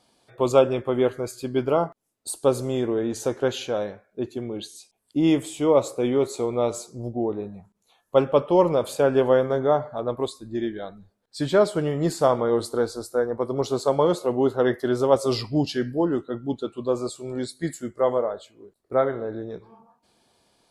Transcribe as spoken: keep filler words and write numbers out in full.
по задней поверхности бедра, спазмируя и сокращая эти мышцы. И все остается у нас в голени. Пальпаторно вся левая нога, она просто деревянная. Сейчас у нее не самое острое состояние, потому что самое острое будет характеризоваться жгучей болью, как будто туда засунули спицу и проворачивают. Правильно или нет?